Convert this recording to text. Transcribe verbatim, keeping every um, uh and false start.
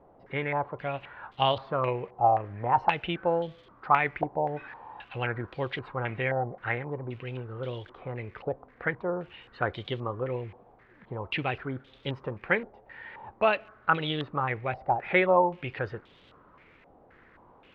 in Africa. Also, uh, Maasai people, tribe people. I want to do portraits when I'm there. I am going to be bringing a little Canon Click printer so I could give them a little, you know, two by three instant print. But I'm going to use my Westcott Halo because it's